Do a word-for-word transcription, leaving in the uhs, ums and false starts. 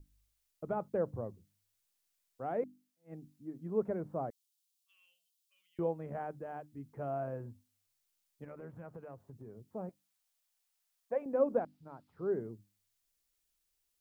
about their program, right? And you, you look at it, it's like, oh, you only had that because, you know, there's nothing else to do. It's like, they know that's not true.